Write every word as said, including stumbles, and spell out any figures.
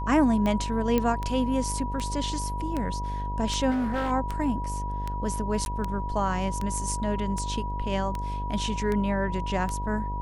I only meant to relieve Octavia's superstitious fears by showing her our pranks," was the whispered reply as Missus Snowdon's cheek paled and she drew nearer to Jasper.